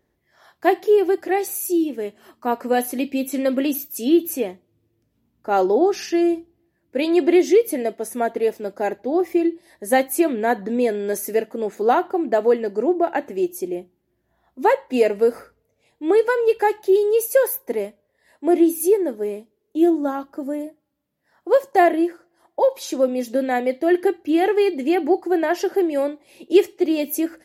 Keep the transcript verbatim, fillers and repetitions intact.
Какие вы красивые! Как вы ослепительно блестите!» Калоши, пренебрежительно посмотрев на картофель, затем надменно сверкнув лаком, довольно грубо ответили: «Во-первых, мы вам никакие не сестры, мы резиновые и лаковые. Во-вторых, общего между нами только первые две буквы наших имен, и в-третьих,